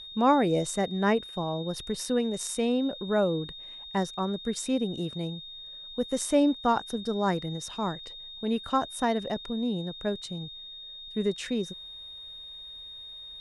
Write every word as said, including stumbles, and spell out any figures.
Marius at nightfall was pursuing the same road as on the preceding evening, with the same thoughts of delight in his heart, when he caught sight of Éponine approaching through the trees.